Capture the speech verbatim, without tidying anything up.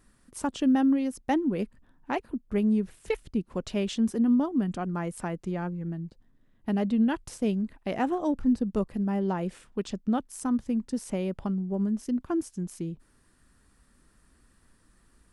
Such a memory as Benwick, I could bring you fifty quotations in a moment on my side the argument, and I do not think I ever opened a book in my life which had not something to say upon woman's inconstancy.